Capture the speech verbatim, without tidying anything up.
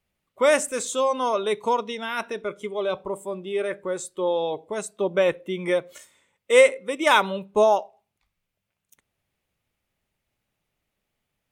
Queste sono le coordinate per chi vuole approfondire questo, questo betting e vediamo un po'